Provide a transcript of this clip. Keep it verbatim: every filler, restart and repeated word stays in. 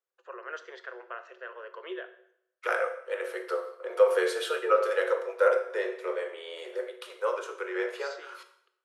por lo menos tienes carbón para hacerte algo de comida. Claro, en efecto. Entonces eso yo lo tendría que apuntar dentro de mi, de mi kit, ¿no? De supervivencia. Sí.